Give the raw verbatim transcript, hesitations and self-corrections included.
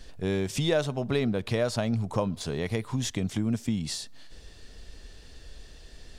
Øh, fire er så problemet, at Kaos har ingen hukommelse. Jeg kan ikke huske en flyvende fis.